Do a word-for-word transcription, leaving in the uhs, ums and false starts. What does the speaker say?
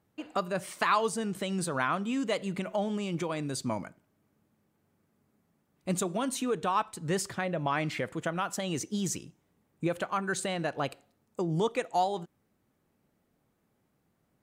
of the thousand things around you that you can only enjoy in this moment. And so once you adopt this kind of mind shift, which I'm not saying is easy, you have to understand that, like, look at all of